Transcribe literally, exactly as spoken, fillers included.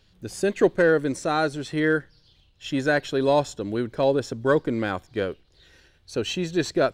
The central pair of incisors here, she's actually lost them. We would call this a broken mouth goat. So she's just got